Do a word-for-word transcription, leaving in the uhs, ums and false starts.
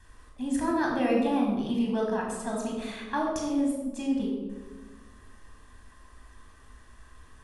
He's gone out there again, Evie Wilcox tells me, out to his duty.